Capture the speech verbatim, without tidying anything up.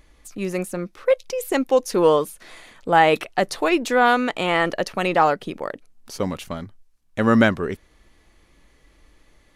using some pretty simple tools like a toy drum and a twenty dollars keyboard. So much fun. And remember, it